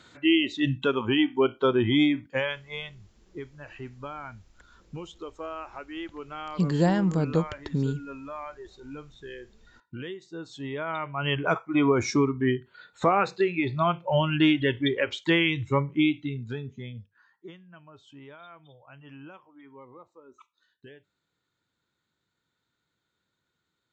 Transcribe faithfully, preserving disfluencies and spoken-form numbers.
hadith in Targhib wa Tarhib and in Ibn Hibban. Mustafa Habibuna Exam adopt me. Said, Laysa siyam anil akli wa shurbi. Fasting is not only that we abstain from eating, drinking. Innama siyamu anil laghwi wa rafath. That